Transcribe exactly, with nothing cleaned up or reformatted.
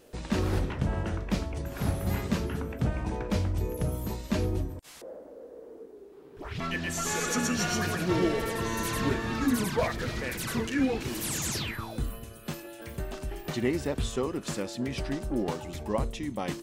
Assassin's Creed with Peter Parker and Cookie Wookie. Today's episode of Sesame Street Wars was brought to you by